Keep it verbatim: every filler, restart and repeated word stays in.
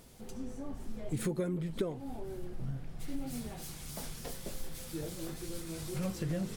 Il faut quand même du temps. Non, c'est bien.